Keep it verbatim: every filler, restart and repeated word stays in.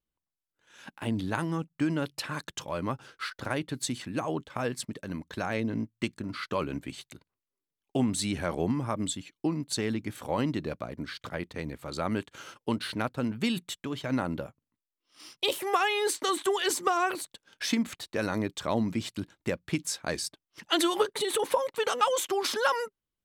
Ein langer, dünner Tagträumer streitet sich lauthals mit einem kleinen, dicken Stollenwichtel. Um sie herum haben sich unzählige Freunde der beiden Streithähne versammelt und schnattern wild durcheinander. »Ich weiß, dass du es warst«, schimpft der lange Traumwichtel, der Pitz heißt. »Also rück sie sofort wieder raus, du Schlamm!«